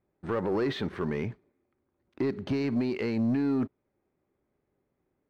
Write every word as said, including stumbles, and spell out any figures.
revelation for me. It gave me a new